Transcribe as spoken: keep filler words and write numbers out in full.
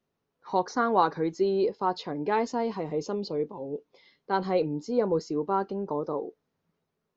學生話佢知發祥街西係喺深水埗，但係唔知有無小巴經嗰度